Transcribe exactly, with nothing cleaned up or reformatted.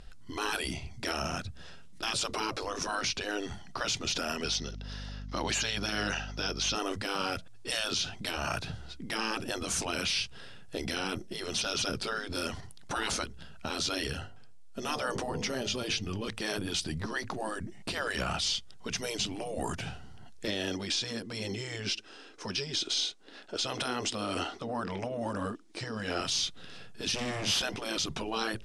Mighty God. That's a popular verse during Christmas time, isn't it? But we see there that the Son of God is God, God in the flesh. And God even says that through the prophet Isaiah. Another important translation to look at is the Greek word Kyrios, which means Lord. And we see it being used for Jesus. Sometimes the, the word Lord or Kyrios is used simply as a polite